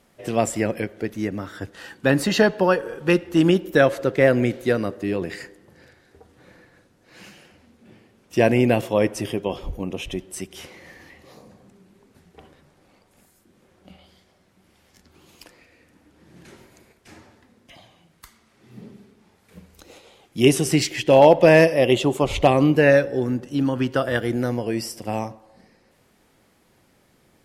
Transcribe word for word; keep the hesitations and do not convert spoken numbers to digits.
was ihr etwa die macht. Wenn sonst jemand mit, dürft ihr gerne mit dir natürlich. Janina freut sich über Unterstützung. Jesus ist gestorben, er ist auferstanden und immer wieder erinnern wir uns daran,